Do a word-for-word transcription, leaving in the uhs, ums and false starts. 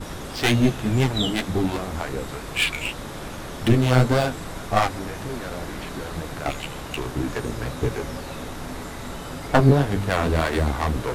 Seyyid-i Muhibbullah yazılmıştır. Dünyada ahirete yararı iş görmek lazım olduğu bildirilmektedir. Allah-u Teala'ya hamdolsun.